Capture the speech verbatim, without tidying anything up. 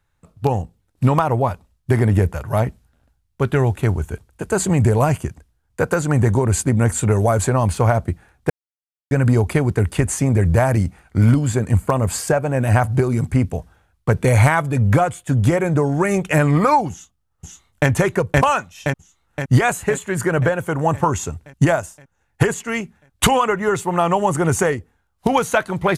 Boom. No matter what, they're going to get that, right? But they're okay with it. That doesn't mean they like it. That doesn't mean they go to sleep next to their wife saying, oh, I'm so happy. They're going to be okay with their kids seeing their daddy losing in front of seven and a half billion people. But they have the guts to get in the ring and lose and take a punch. And, and yes, history is going to benefit one person. Yes. History, two hundred years from now, no one's going to say, who was second place